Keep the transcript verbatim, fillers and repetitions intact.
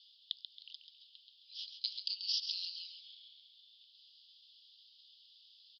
в Афганистане.